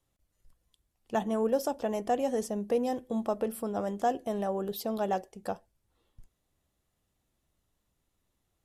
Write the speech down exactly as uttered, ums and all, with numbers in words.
Las nebulosas planetarias desempeñan un papel fundamental en la evolución galáctica.